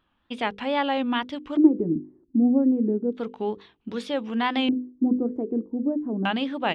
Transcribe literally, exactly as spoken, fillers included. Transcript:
बे जाथायालाय माथो फोरमायदों? महरनि लोगोफोरखौ बुसे बुनानै मटर साइकेलखौबो सावनानै होबाय।